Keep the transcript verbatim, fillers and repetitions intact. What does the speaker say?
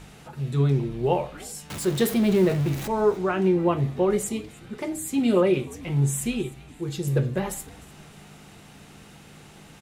doing worse. So just imagine that before running one policy, you can simulate and see which is the best